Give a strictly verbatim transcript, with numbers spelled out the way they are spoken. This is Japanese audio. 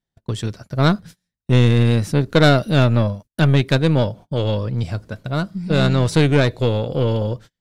ごじゅうだったかな。えー、それからあのアメリカでもにひゃくだったかな、うん、あのそれぐらいこう